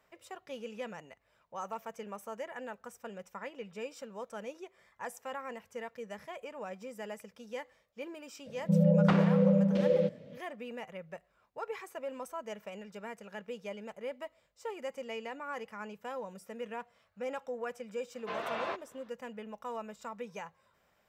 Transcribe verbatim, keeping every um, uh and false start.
بشرقي اليمن. وأضافت المصادر أن القصف المدفعي للجيش الوطني أسفر عن احتراق ذخائر وأجهزة لاسلكية للميليشيات في المغفرة ومدغل غربي مأرب. وبحسب المصادر فإن الجبهات الغربية لمأرب شهدت الليلة معارك عنيفة ومستمرة بين قوات الجيش الوطني مسنودة بالمقاومة الشعبية